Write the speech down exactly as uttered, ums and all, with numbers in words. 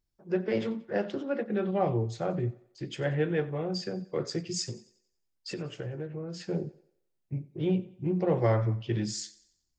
Depende, é, tudo vai depender do valor, sabe? Se tiver relevância, pode ser que sim. Se não tiver relevância, im- improvável que eles